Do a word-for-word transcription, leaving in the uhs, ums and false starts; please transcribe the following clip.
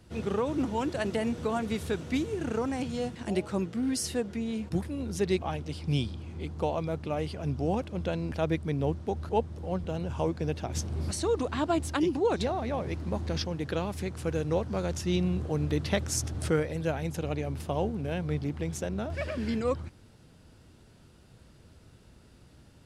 Een grote hond en dan gaan we voorbij, runnen hier, an de Kombüs voorbij. Boeken zit ik eigenlijk niet. Ik ga immer gleich an Bord und dann klappe ich mein Notebook ab und dann hau ich in die Taste. Ach so, du arbeitest an ich, Bord? Ja, ja, ich mache da schon die Grafik für das Nordmagazin und den Text für N D R eins Radio M V, ne, mein Lieblingssender. Wie noch?